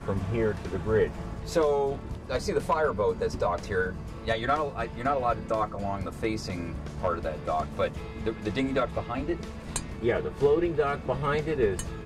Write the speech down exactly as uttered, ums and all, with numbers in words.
from here to the bridge. So I see the fireboat that's docked here. Yeah, you're not you're not allowed to dock along the facing part of that dock, but the, the dinghy dock behind it? Yeah, the floating dock behind it is